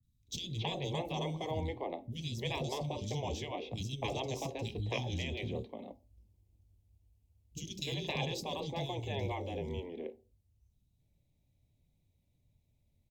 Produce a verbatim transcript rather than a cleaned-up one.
من دقیقا دارم کارمو میکنم. ویل از من خواست که مجری باشم. ازم میخواد حس تعلیق ایجاد کنم. جوری تعلیق درست نکن که انگار داره میمیره.